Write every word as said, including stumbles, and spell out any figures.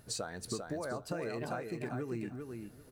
science, but science, boy, but I'll tell boy, you, I'll I think it really, it really